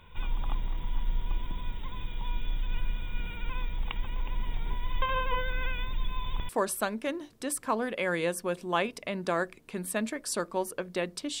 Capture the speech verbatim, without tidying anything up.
For sunken, discolored areas with light and dark concentric circles of dead tissue,